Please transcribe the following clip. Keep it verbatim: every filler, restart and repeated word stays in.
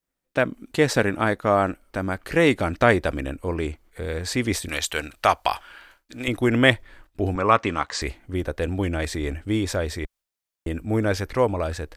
Tämän keesarin aikaan tämä kreikan taitaminen oli ö, sivistyneistön tapa. Niin kuin me puhumme latinaksi viitaten muinaisiin viisaisiin, niin muinaiset roomalaiset